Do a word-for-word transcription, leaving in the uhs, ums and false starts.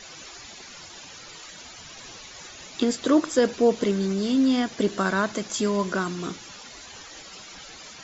Инструкция по применению препарата тиогамма.